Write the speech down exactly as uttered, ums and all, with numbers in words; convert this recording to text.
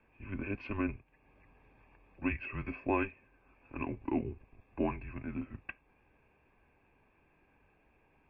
Even the head cement rakes through the fly and it'll, it'll bond even to the hook.